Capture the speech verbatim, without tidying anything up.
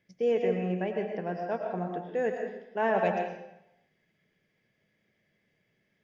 ministeeriumi väidetavalt lakkamatut tööd laevakaitse